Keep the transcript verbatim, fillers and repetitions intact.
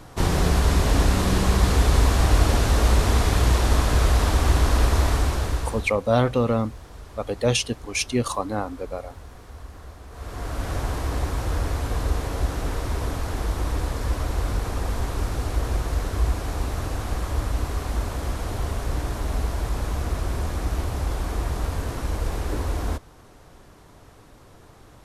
خود را بردارم و به دشت پشتی خانه‌ام ببرم.